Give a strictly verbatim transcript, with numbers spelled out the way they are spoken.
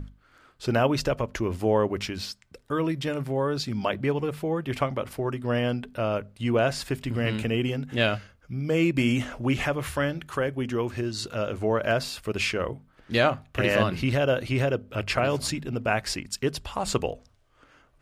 So now we step up to a Vora, which is early gen Voras you might be able to afford. You're talking about forty grand uh, U S, fifty grand mm-hmm. Canadian. Yeah. Maybe. We have a friend, Craig, we drove his uh, Evora S for the show. Yeah, pretty and fun. He had a he had a, a child seat in the back seats. It's possible